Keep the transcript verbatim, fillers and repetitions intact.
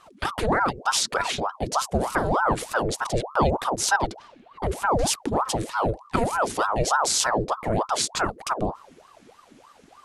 Purely discretion, it is the value of things that is being considered. And from this point of view, everything is also decorated destructible.